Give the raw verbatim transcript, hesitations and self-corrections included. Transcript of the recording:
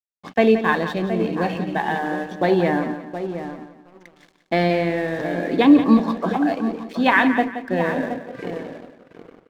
مختلف علشان الواحد بقى شوية آآ يعني مخ في عندك آآ